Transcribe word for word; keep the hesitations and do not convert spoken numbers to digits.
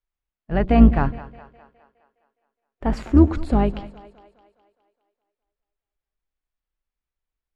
Letenka. Das Flugzeug.